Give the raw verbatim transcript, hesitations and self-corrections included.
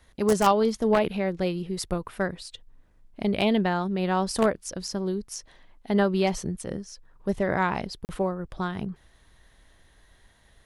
It was always the white-haired lady who spoke first, and Annabel made all sorts of salutes and obeisances with her eyes before replying.